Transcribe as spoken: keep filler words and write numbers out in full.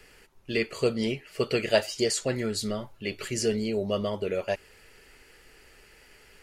Les premiers photographiaient soigneusement les prisonniers au moment de leur acquisition.